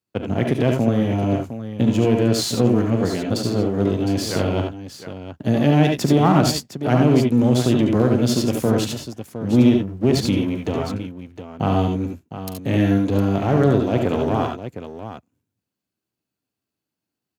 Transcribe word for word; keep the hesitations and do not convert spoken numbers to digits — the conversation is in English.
But I could definitely, uh, enjoy this over and over again. This is a really nice, uh, and and I to be honest, I know we mostly do bourbon. This is the first wheated whiskey we've done. Um, and, uh, I really like it a lot.